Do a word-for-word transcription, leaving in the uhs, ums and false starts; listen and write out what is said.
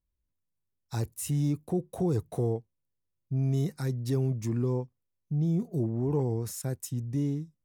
àti kókó ẹ̀kọ ni a jẹun jùlọ ní òwúrọ̀ Sátidé.